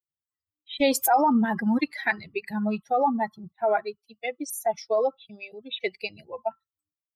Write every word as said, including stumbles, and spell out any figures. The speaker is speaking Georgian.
შეისწავლა მაგმური ქანები, გამოითვალა მათი მთავარი ტიპების საშუალო ქიმიური შედგენილობა.